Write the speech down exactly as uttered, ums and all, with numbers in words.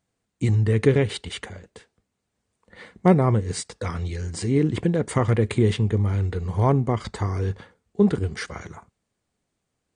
in der Gerechtigkeit. Mein Name ist Daniel Seel, ich bin der Pfarrer der Kirchengemeinden Hornbachtal und Rimschweiler.